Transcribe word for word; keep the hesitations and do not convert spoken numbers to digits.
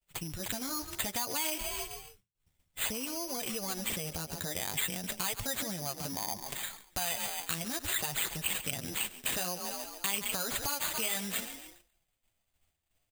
Personal, check out Way. Say what you want to say about the Kardashians. I personally love them all, but I'm obsessed with Skims. So I first bought Skims